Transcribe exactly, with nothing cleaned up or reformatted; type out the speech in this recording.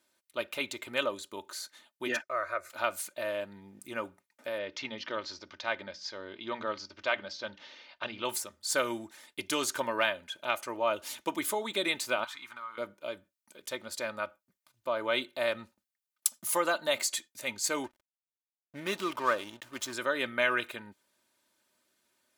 like Kate DiCamillo's books, which yeah. are have have um, you know uh, teenage girls as the protagonists or young girls as the protagonists, and and he loves them. So it does come around after a while. But before we get into that, even though I've, I've taken us down that byway, um, for that next thing, so middle grade, which is a very American